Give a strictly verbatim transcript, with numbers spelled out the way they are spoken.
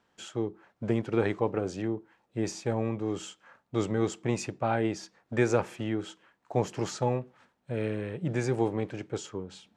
isso dentro da Recall Brasil. Esse é um dos, dos meus principais desafios, construção é, e desenvolvimento de pessoas.